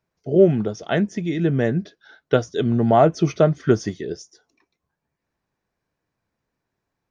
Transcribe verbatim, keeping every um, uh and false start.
Brom das einzige Element, das im Normalzustand flüssig ist.